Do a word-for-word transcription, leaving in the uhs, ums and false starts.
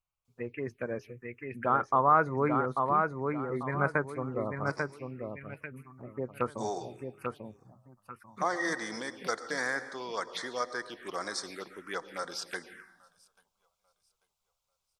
देखिए इस तरह से, देखिए इस गा, तरह से आवाज वही है उसकी, आवाज वही है, एक दिन मैं शायद सुन रहा था, मैं शायद सुन रहा था, काफी अच्छा सॉन्ग, काफी अच्छा सॉन्ग। हाँ, ये रीमेक करते हैं तो अच्छी बात है कि पुराने सिंगर को भी अपना रिस्पेक्ट